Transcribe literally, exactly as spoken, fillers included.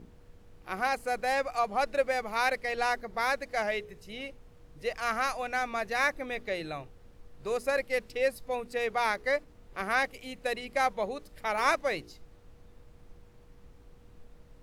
अहाँ सदैव अभद्र व्यवहार कयलाक बाद कहैत छी जे अहाँ ओना मजाकमे कयलहुँ। दोसरके ठेस पहुँचयबाक अहाँक ई तरीका बहुत खराब अछि।